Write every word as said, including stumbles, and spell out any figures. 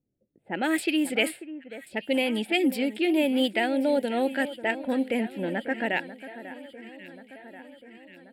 サマーシリーズです。昨年にせんじゅうきゅうねんにダウンロードの多かったコンテンツの中から